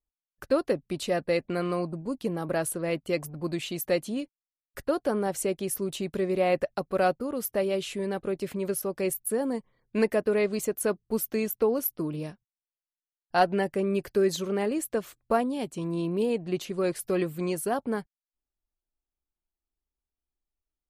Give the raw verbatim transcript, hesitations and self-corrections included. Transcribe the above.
Кто-то печатает на ноутбуке, набрасывая текст будущей статьи, кто-то на всякий случай проверяет аппаратуру, стоящую напротив невысокой сцены, на которой высятся пустые стол и стулья. Однако никто из журналистов понятия не имеет, для чего их столь внезапно